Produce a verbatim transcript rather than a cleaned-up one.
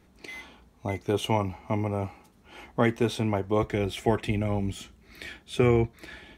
like this one. I'm gonna write this in my book as fourteen ohms. So